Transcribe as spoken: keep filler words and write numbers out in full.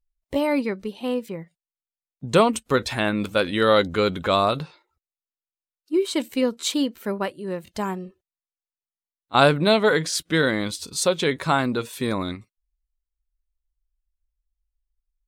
Bear your behavior. Don't pretend that you're a good god. You should feel cheap for what you have done. I've never experienced such a kind of feeling.